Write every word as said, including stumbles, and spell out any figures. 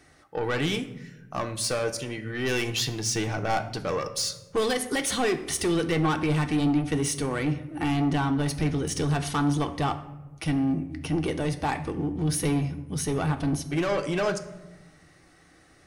already. Um, so it's going to be really interesting to see how that develops. Well, let's let's hope still that there might be a happy ending for this story, and um, those people that still have funds locked up can can get those back. But we'll, we'll see we'll see what happens. But you know you know what's